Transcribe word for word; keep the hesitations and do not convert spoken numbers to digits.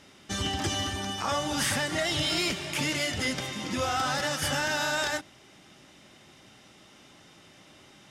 ئەو خەنەی کردت دوارە خان